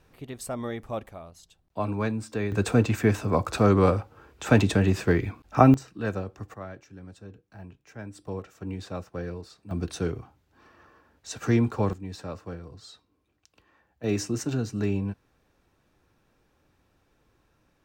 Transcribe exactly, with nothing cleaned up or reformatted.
Executive Summary Podcast. On Wednesday, the twenty-fifth of October, twenty twenty-three, Hunt Leather Proprietary Limited and Transport for New South Wales, Number two. Supreme Court of New South Wales. A solicitor's lien